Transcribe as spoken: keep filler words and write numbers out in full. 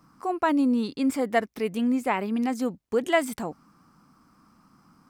कम्पानिनि इनसाइडार ट्रेडिंनि जारिमिना जोबोद लाजिथाव!